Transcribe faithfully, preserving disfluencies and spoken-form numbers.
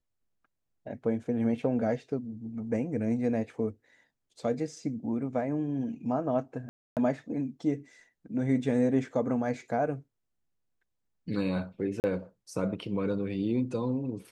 É, pô, infelizmente é um gasto bem grande, né? Tipo, só de seguro vai um- uma nota. É mais que no Rio de Janeiro eles cobram mais caro. É, pois é, sabe que mora no Rio, então